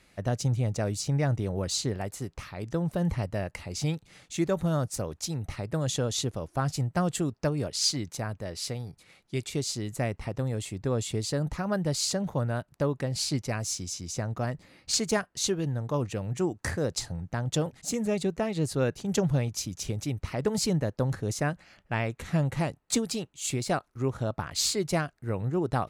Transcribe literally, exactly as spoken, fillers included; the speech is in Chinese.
来到今天的教育新亮点，我是来自台东分台的凯欣。许多朋友走进台东的时候，是否发现到处都有世家的身影？也确实在台东有许多学生，他们的生活呢都跟世家息息相关。世家是不是能够融入课程当中？现在就带着所有听众朋友一起前进台东县的东河乡，来看看究竟学校如何把世家融入到